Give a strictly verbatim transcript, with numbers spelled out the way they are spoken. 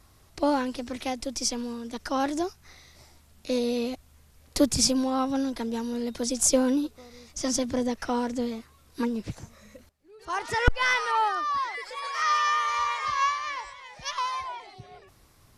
Poi anche perché tutti siamo d'accordo e tutti si muovono, cambiamo le posizioni, siamo sempre d'accordo, è magnifico. Forza Lugano!